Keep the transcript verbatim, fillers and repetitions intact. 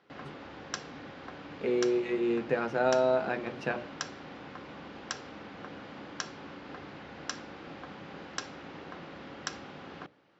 eh, te vas a, a enganchar.